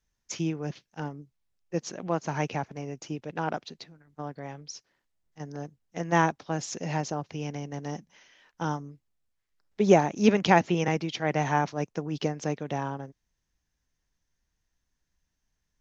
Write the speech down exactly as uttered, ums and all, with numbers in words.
tea with, um, it's, well, it's a high caffeinated tea, but not up to two hundred milligrams. And the, and that plus it has L-theanine in it. Um, but yeah, even caffeine, I do try to have like the weekends I go down and